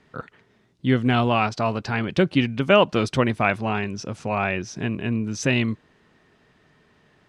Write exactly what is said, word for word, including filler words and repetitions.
you have now lost all the time it took you to develop those twenty-five lines of flies, and, and the same